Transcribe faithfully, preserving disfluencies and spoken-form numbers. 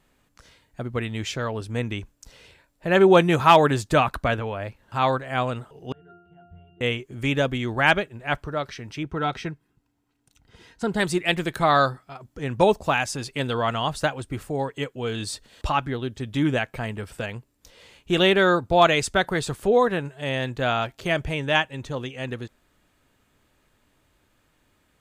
Everybody knew Cheryl as Mindy. And everyone knew Howard as Duck, by the way. Howard Allen, a V W Rabbit, an F production, G production. Sometimes he'd enter the car uh, in both classes in the runoffs. That was before it was popular to do that kind of thing. He later bought a Spec Racer Ford and, and uh, campaigned that until the end of his